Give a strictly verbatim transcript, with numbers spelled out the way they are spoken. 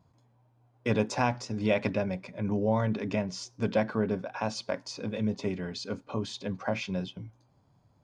It attacked the academic and warned against the decorative aspects of imitators of Post-Impressionism.